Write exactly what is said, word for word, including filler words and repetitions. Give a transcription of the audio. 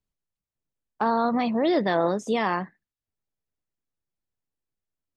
Um, I heard of those. Yeah.